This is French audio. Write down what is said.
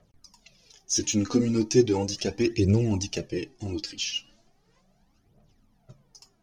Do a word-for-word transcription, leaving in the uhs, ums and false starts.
C'est une communauté de handicapés et non-handicapés en Autriche.